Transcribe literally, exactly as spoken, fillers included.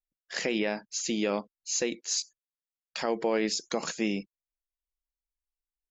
Cheia, suo, seits, cowbois, goch ddu.